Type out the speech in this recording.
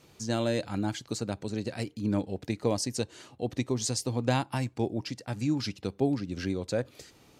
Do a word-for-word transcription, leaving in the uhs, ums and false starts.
ďalej a na všetko sa dá pozrieť aj inou optikou a síce optikou, že sa z toho dá aj poučiť a využiť to, použiť v živote.